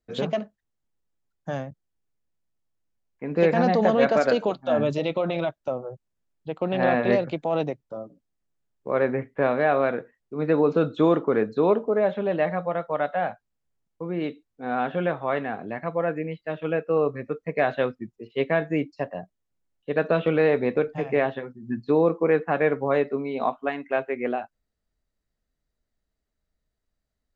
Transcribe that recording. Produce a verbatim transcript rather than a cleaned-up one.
এটা। সেখানে হ্যাঁ, কিন্তু সেখানে এখানে একটা তোমার ওই ব্যাপার কাজটাই আছে, করতে হ্যাঁ। হবে যে রেকর্ডিং রাখতে হবে। রেকর্ডিং হ্যাঁ, রাখলে আর কি পরে দেখতে হবে। পরে দেখতে হবে আবার। তুমি যে বলছো জোর করে, জোর করে আসলে লেখাপড়া করাটা খুবই আহ, আসলে হয় না। লেখাপড়া জিনিসটা আসলে তো ভেতর থেকে আসা উচিত, যে শেখার যে ইচ্ছাটা সেটা তো আসলে ভেতর হ্যাঁ, থেকে আসা উচিত। যে জোর করে স্যারের ভয়ে তুমি অফলাইন ক্লাসে গেলা,